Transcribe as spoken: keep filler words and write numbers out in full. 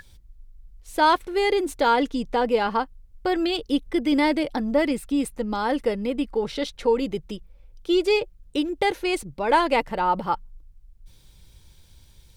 Software install कीता गेआ हा पर में इक दिनै दे अंदर इसगी इस्तेमाल करने दी कोशश छोड़ी दित्ती की जे इंटरफेस बड़ा गै खराब हा।